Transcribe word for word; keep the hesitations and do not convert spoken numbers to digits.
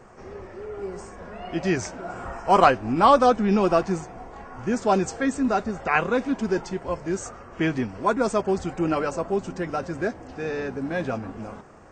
Yes. It is. All right. Now that we know that is, this one is facing that is directly to the tip of this building. What we are supposed to do now, we are supposed to take that is the, the, the measurement now.